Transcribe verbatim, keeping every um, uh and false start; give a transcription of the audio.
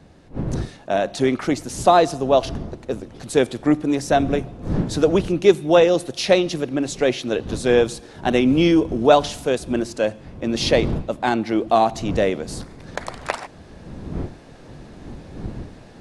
Uh, to increase the size of the Welsh uh, the Conservative group in the Assembly, so that we can give Wales the change of administration that it deserves and a new Welsh First Minister in the shape of Andrew R T Davies.